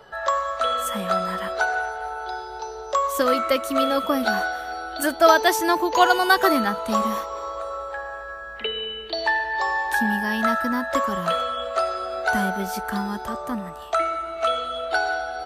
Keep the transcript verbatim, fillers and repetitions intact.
さようなら。そういった君の声がずっと私の心の中で鳴っている。君がいなくなってからだいぶ時間は経ったのに。